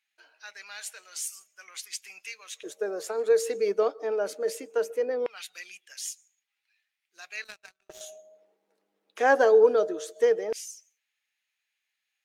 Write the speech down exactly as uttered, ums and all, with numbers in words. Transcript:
además de los, de los distintivos que ustedes han recibido, en las mesitas tienen unas velitas. La vela da luz. Cada uno de ustedes